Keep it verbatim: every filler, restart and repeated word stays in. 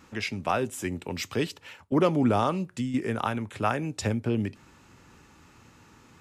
magischen Wald singt und spricht, oder Mulan, die in einem kleinen Tempel mit